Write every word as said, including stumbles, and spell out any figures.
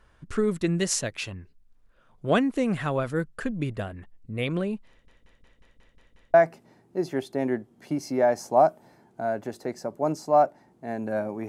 proved in this section. One thing, however, could be done, namely, back is your standard P C I slot. Uh, just takes up one slot, and uh, we